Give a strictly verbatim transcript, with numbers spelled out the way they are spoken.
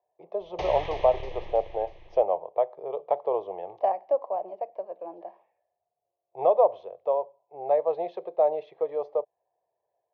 I też, żeby on był bardziej dostępny cenowo, tak? Tak to rozumiem? Tak, dokładnie, tak to wygląda. No dobrze, to najważniejsze pytanie, jeśli chodzi o stop.